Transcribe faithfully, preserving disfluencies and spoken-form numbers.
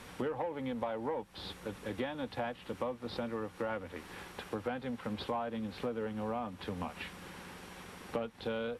We're holding him by ropes, again attached above the center of gravity, to prevent him from sliding and slithering around too much. But uh,